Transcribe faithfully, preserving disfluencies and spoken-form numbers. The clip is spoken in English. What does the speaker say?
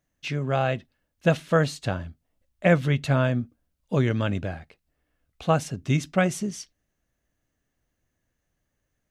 you ride the first time, every time, or your money back. Plus, at these prices,